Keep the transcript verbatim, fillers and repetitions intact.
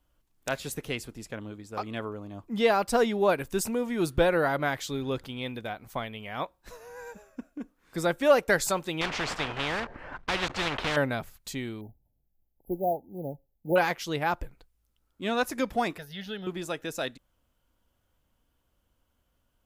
That's just the case with these kind of movies, though. You never really know. Yeah, I'll tell you what. If this movie was better, I'm actually looking into that and finding out. Because I feel like there's something interesting here. I just didn't care enough to figure out, you know, what actually happened. You know, that's a good point, because usually movies like this, I do.